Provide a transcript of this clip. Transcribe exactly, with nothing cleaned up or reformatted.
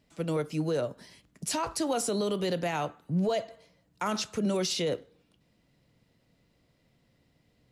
entrepreneur, if you will. Talk to us a little bit about what entrepreneurship